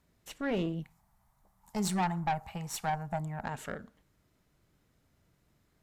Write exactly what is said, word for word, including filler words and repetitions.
Three is running by pace rather than your effort.